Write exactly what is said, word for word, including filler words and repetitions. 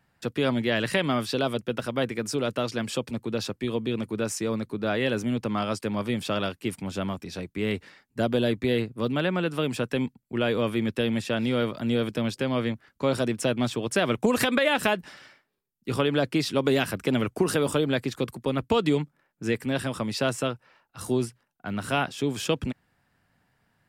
שפירה מגיעה אליכם, מהמבשלה ועד פתח הבית, תיכנסו לאתר שלהם שופ נקודה שפירו ביר נקודה סי או נקודה איי אל, הזמינו את המארז שאתם אוהבים, אפשר להרכיב, כמו שאמרתי, יש איי פי איי, דאבל איי פי איי, ועוד מלא מלא דברים שאתם אולי אוהבים יותר ממה שאני אוהב, אני אוהב יותר ממה שאתם אוהבים, כל אחד ימצא את מה שהוא רוצה, אבל כולכם ביחד יכולים להקיש, לא ביחד, כן, אבל כולכם יכולים להקיש קוד קופון הפודיום, זה יקנה לכם חמישה עשר אחוז הנחה, שוב, שופ